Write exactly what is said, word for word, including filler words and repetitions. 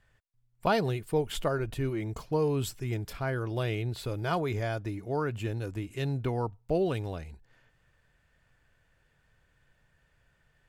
Finally, folks started to enclose the entire lane, so now we had the origin of the indoor bowling lane.